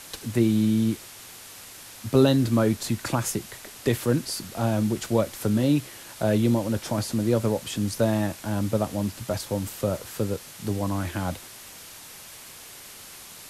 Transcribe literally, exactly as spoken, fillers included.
the blend mode to classic difference, um, which worked for me. Uh, you might want to try some of the other options there, um, but that one's the best one for, for the, the one I had.